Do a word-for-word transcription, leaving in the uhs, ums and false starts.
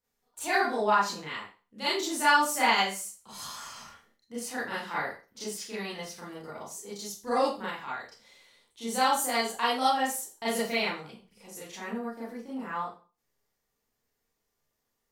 Terrible watching that. Then Giselle says, oh, this hurt my heart, just hearing this from the girls. It just broke my heart. Giselle says, I love us as a family, because they're trying to work everything out.